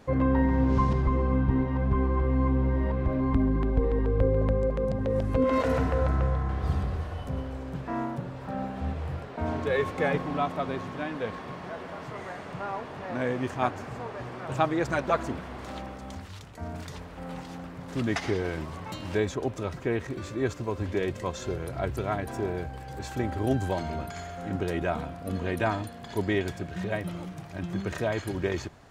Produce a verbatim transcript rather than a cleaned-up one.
Even kijken hoe laat gaat deze trein weg. Ja, die gaat zo weg. Nou, nee. nee, die gaat. Dan gaan we eerst naar het dak toe. Toen ik uh, deze opdracht kreeg, is het eerste wat ik deed was uh, uiteraard uh, eens flink rondwandelen in Breda. Om Breda proberen te begrijpen en te begrijpen hoe deze